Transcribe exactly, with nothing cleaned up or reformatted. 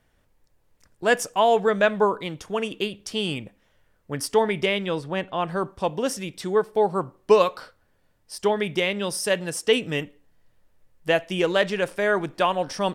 Let's all remember in twenty eighteen, when Stormy Daniels went on her publicity tour for her book, Stormy Daniels said in a statement that the alleged affair with Donald Trump